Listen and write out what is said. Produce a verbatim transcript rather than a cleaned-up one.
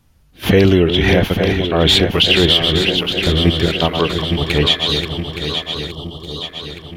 Failure to have a narrow sequestration can lead to a number of complications.